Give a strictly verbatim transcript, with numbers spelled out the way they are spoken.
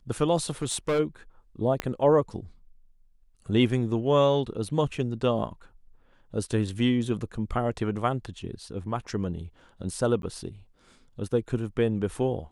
The philosopher spoke like an oracle, leaving the world as much in the dark as to his views of the comparative advantages of matrimony and celibacy as they could have been before.